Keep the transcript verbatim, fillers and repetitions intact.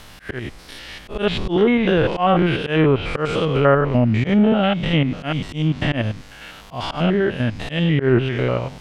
It's believed that Father's Day was first observed on June nineteenth, nineteen ten, one hundred ten years ago.